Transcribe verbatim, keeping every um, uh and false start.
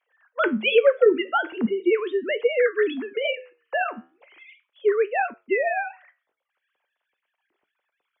What beaver from Fucking D D, which is my favorite version of me. So, here we go. Yeah.